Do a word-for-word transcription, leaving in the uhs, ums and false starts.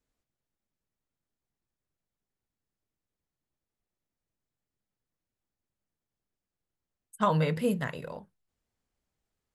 草莓配奶油。